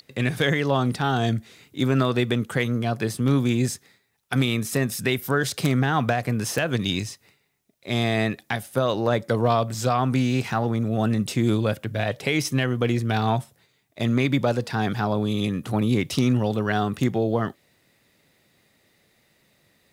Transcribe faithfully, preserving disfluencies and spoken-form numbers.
in a very long time, even though they've been cranking out these movies. I mean, since they first came out back in the seventies. And I felt like the Rob Zombie Halloween one and two left a bad taste in everybody's mouth. And maybe by the time Halloween twenty eighteen rolled around, people weren't